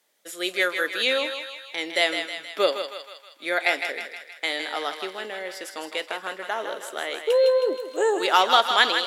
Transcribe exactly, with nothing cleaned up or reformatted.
Just leave your review, and then boom, you're entered. And a lucky winner is just going to get that one hundred dollars. Like, we all love money.